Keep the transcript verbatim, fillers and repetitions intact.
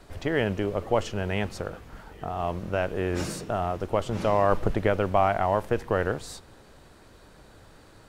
Cafeteria and do a question and answer. Um, that is, uh, the questions are put together by our fifth graders.